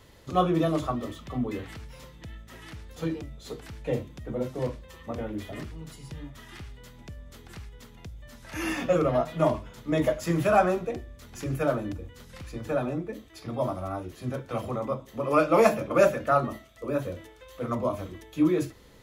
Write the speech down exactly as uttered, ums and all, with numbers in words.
No viviría en los Hamptons con Buller. Soy, soy... ¿Qué? ¿Te parezco materialista, no? Muchísimo. Es broma. No, me ca... sinceramente, sinceramente, sinceramente, es que no puedo matar a nadie. Sincer... Te lo juro. No puedo... Bueno, lo voy a hacer, lo voy a hacer, calma. Lo voy a hacer, pero no puedo hacerlo. Kiwi es...